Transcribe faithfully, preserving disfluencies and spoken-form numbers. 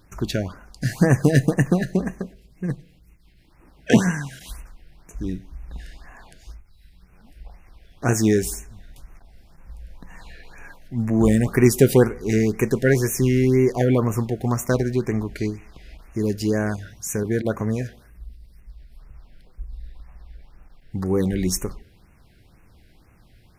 Escuchaba. Sí, así es. Bueno, Christopher, eh, ¿qué te parece si hablamos un poco más tarde? Yo tengo que ir allí a servir la comida. Bueno, listo.